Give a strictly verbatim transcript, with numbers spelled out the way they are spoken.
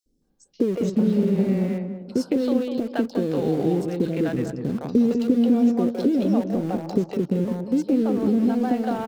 そうですへえ。ね。そそういったことを植え付けられるんですか？植え付けます。家に今もあるんですけど、その名前が